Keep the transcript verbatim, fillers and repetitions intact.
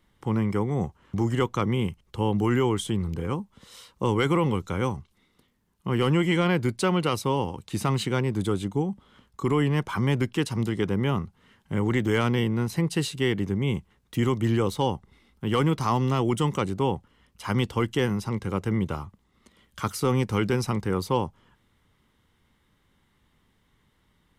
보낸 경우 무기력감이 더 몰려올 수 있는데요. 어, 왜 그런 걸까요? 어, 연휴 기간에 늦잠을 자서 기상시간이 늦어지고 그로 인해 밤에 늦게 잠들게 되면 우리 뇌 안에 있는 생체시계의 리듬이 뒤로 밀려서 연휴 다음날 오전까지도 잠이 덜 깬 상태가 됩니다. 각성이 덜 된 상태여서